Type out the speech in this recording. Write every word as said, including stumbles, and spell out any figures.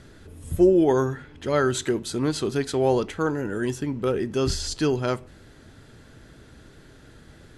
four gyroscopes in it, so it takes a while to turn it or anything, but it does still have